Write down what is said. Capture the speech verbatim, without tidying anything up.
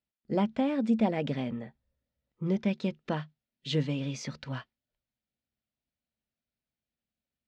La terre dit à la graine: « Ne t'inquiète pas, je veillerai sur toi. »